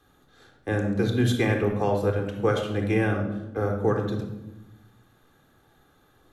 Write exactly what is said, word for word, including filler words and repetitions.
And this new scandal calls that into question again, uh, according to the